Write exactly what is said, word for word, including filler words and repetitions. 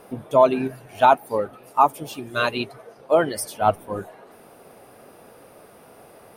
Dolly Radford after she married Ernest Radford.